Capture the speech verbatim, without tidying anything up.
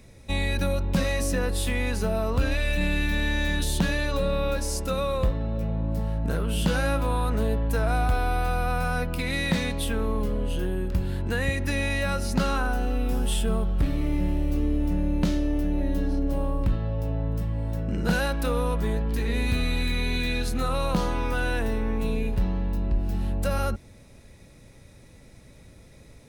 І до тисячі залишилось сто. Невже вони такі чужі? Не йди, я знаю, що пізно. Не тобі тісно мені. Та